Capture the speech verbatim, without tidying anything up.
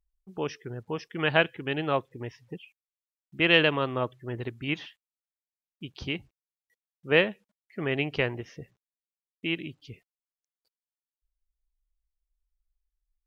Boş küme. Boş küme her kümenin alt kümesidir. Bir elemanın alt kümeleri bir, iki ve kümenin kendisi. bir, iki.